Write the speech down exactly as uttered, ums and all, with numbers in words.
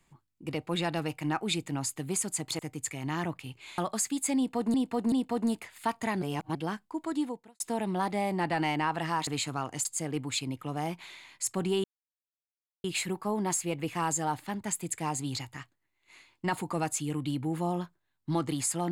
kde požadavek na užitnost vysoce přetetické nároky, ale osvícený podnik, podnik, podnik Fatrany Madla ku podivu prostor mladé nadané návrhář vyšoval esce Libuši Niklové, spod jejich rukou na svět vycházela fantastická zvířata. Nafukovací rudý bůvol, modrý slon,